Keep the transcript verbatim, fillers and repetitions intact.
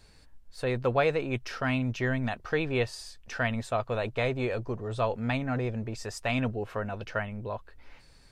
So the way that you trained during that previous training cycle that gave you a good result may not even be sustainable for another training block.